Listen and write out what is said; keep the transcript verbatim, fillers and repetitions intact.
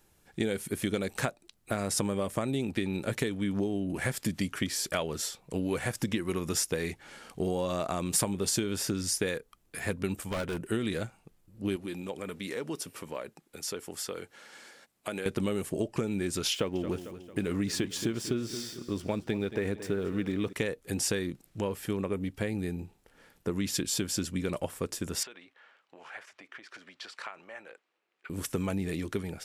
you know, if, if you're going to cut uh, some of our funding, then, okay, we will have to decrease hours, or we'll have to get rid of this day, or um, some of the services that had been provided earlier, we're, we're not going to be able to provide, and so forth. So I know at the moment for Auckland, there's a struggle with, you know, research services. It was one thing that they had to really look at and say, well, if you're not going to be paying, then the research services we're going to offer to the city will have to decrease because we just can't man it with the money that you're giving us.